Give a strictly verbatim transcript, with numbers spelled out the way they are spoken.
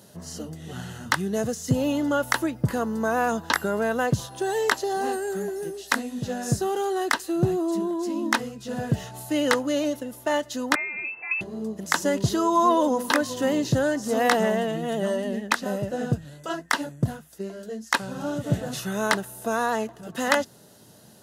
So wild. You never seen my freak come out, girl, like strangers, strangers. Sort of like two, like two teenagers, filled with infatuation and sexual frustration, yeah. Each other, but kept our feelings covered up, trying to fight the passion.